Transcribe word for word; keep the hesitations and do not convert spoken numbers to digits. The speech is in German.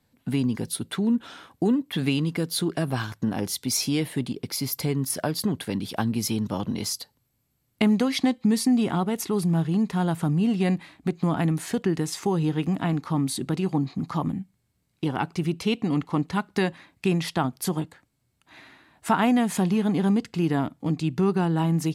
weniger zu tun und weniger zu erwarten, als bisher für die Existenz als notwendig angesehen worden ist. Im Durchschnitt müssen die arbeitslosen Marienthaler Familien mit nur einem Viertel des vorherigen Einkommens über die Runden kommen. Ihre Aktivitäten und Kontakte gehen stark zurück. Vereine verlieren ihre Mitglieder und die Bürger leihen sich